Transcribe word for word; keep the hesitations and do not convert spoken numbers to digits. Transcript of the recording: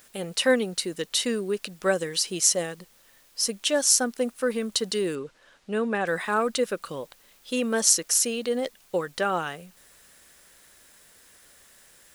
and turning to the two wicked brothers, he said, "Suggest something for him to do. No matter how difficult, he must succeed in it or die."